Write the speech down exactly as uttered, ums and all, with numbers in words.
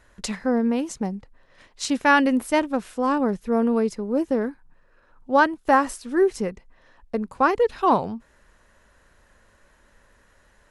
To her amazement, she found instead of a flower thrown away to wither, one fast rooted and quite at home.